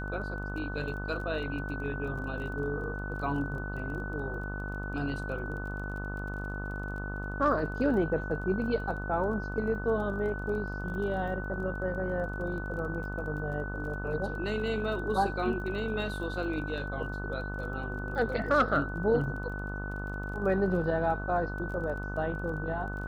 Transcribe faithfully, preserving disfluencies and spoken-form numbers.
कर सकती कर कर पाएगी कि जो जो हमारे जो अकाउंट होते हैं वो मैनेज कर ले। हाँ, क्यों नहीं कर सकती। देखिए अकाउंट्स के लिए तो हमें कोई सीए हायर करना पड़ेगा या कोई इकोनॉमिक्स का बंदा हायर करना पड़ेगा। अच्छा, नहीं नहीं मैं उस बाकी अकाउंट की नहीं, मैं सोशल मीडिया अकाउंट्स की बात कर रहा हूँ। ओके, हाँ हाँ वो मैनेज हो जाएगा। आपका स्कूल का वेबसाइट हो गया,